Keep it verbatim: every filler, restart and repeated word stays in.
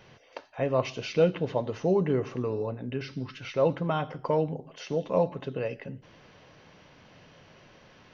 Hij was de sleutel van de voordeur verloren en dus moest de slotenmaker komen om het slot open te breken.